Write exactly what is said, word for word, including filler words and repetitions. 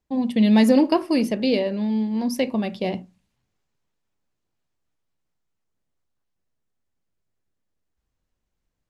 Monte, menino, mas eu nunca fui, sabia? Não, não sei como é que é.